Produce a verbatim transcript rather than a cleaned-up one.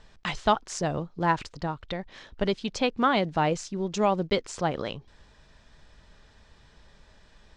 "I thought so," laughed the doctor, "but if you take my advice you will draw the bit slightly."